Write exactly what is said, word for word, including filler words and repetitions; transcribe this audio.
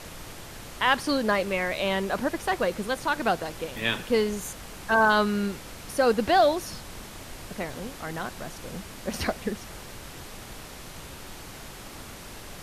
absolute nightmare, and a perfect segue, because let's talk about that game. Yeah. Because, um, so the Bills, apparently, are not resting their starters.